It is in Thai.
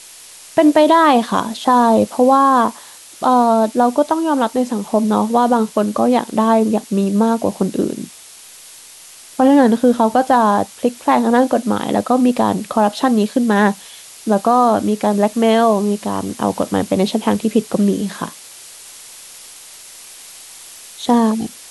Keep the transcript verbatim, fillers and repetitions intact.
เป็นไปได้ค่ะใช่เพราะว่าเออเราก็ต้องยอมรับในสังคมเนาะว่าบางคนก็อยากได้อยากมีมากกว่าคนอื่นเพราะฉะนั้นคือเขาก็จะพลิกแพลงทางด้านกฎหมายแล้วก็มีการคอร์รัปชันนี้ขึ้นมาแล้วก็มีการแบล็กเมลมีการเอากฎหมายไปในช่องทางที่ผิดก็มีค่ะใช่